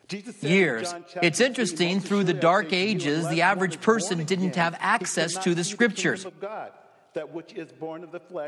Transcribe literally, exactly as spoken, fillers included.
years. It's interesting, through the Dark Ages, the average person didn't have access to the Scriptures.